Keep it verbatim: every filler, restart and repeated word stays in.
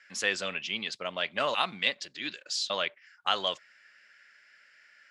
and say Zone of Genius, but I'm like, no, I'm meant to do this. So like, I love